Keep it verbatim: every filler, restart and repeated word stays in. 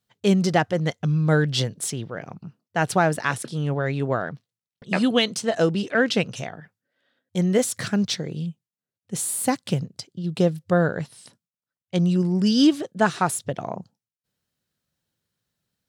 ended up in the emergency room. That's why I was asking you where you were. Yep. You went to the O B urgent care. In this country, the second you give birth and you leave the hospital,